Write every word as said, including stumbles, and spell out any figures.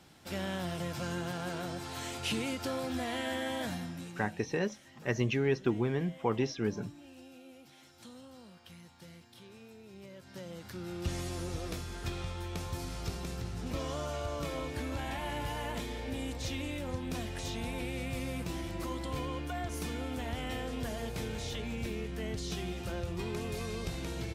Practices as injurious to women for this reason.